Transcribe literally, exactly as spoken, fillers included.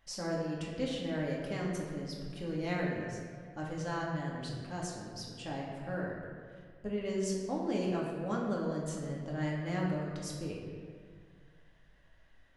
So are the traditionary accounts of his peculiarities, of his odd manners and customs, which I have heard, but it is only of one little incident that I am now going to speak.